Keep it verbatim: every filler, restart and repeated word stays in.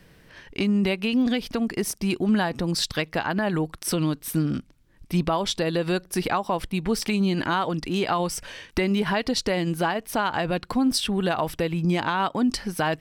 In der Gegenrichtung ist die Umleitungsstrecke analog zu nutzen. Die Baustelle wirkt sich auch auf die Buslinien A und E aus, denn die Haltestellen Salza Albert-Kunz-Schule auf der Linie A und Salza